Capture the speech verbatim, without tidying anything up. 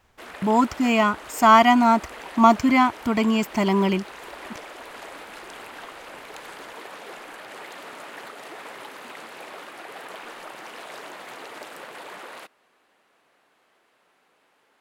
ബോധ്ഗയ, സാരനാഥ്, മഥുര തുടങ്ങിയ സ്ഥലങ്ങളിൽ